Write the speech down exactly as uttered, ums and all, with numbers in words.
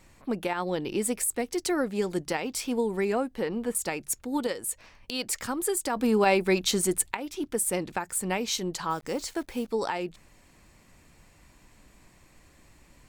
McGowan is expected to reveal the date he will reopen the state's borders. It comes as W A reaches its eighty percent vaccination target for people aged